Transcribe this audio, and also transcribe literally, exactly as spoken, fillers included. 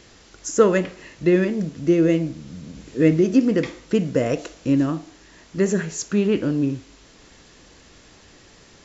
So when they when they when when they give me the feedback, you know, there's a spirit on me.